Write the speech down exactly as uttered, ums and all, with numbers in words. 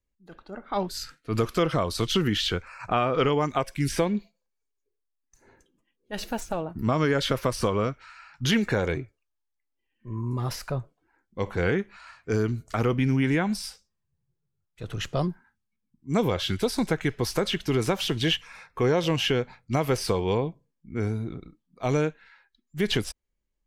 doktor House. To doktor House, oczywiście. A Rowan Atkinson? Jaś Fasola. Mamy Jasia Fasolę. Jim Carrey. Maska. Okej. Okay. A Robin Williams? Piotruś Pan. No właśnie, to są takie postaci, które zawsze gdzieś kojarzą się na wesoło, ale wiecie co?